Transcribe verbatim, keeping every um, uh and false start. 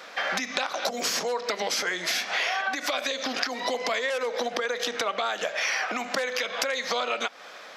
de dar conforto a vocês, de fazer com que um companheiro ou companheira que trabalha não perca três horas na